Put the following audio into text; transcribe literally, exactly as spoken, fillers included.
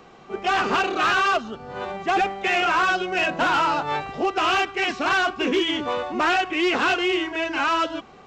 का हर राज जबकि राज में था खुदा के साथ ही मैं भी हरी में नाज